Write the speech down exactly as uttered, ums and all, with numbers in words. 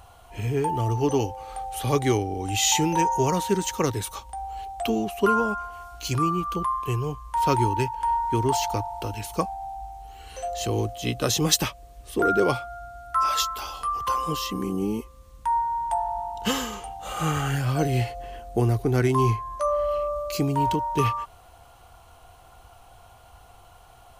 へえ、なるほど。作業を一瞬で終わらせる力ですか。とそれは君にとっての作業でよろしかったですか。承知いたしました。それでは明日お楽しみに。はあ、やはりお亡くなりに君にとって